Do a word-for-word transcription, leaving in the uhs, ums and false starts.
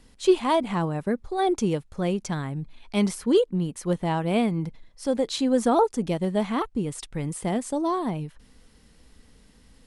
She had, however, plenty of playtime and sweetmeats without end, so that she was altogether the happiest princess alive.